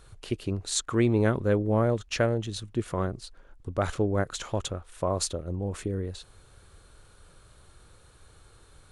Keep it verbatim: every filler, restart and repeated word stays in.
kicking, screaming out their wild challenges of defiance. The battle waxed hotter, faster, and more furious.